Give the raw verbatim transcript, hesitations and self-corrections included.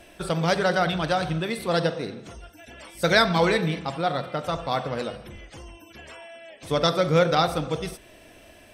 संभाजीराजा आणि माझ्या हिंदवी स्वराज्यातील सगळ्या मावळ्यांनी आपला रक्ताचा पाठ व्हायला, स्वतःचं घर दार संपत्ती